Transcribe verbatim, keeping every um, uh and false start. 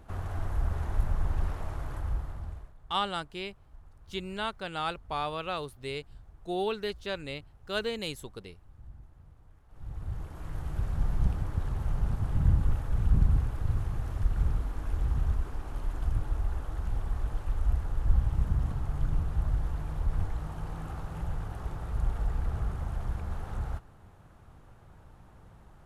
हालांके, Chinnakanal power house दे कोल दे झरने कदें नेईं सुकदे।